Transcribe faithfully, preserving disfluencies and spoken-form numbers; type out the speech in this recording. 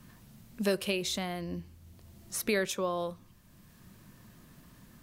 vocation, spiritual